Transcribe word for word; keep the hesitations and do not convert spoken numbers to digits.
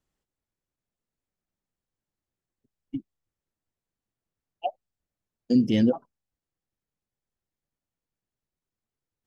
Entiendo.